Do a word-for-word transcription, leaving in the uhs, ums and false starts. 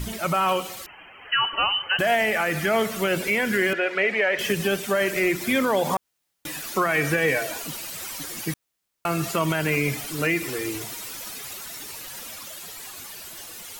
about today, I joked with Andrea that maybe I should just write a funeral hymn for Isaiah. We've done so many lately.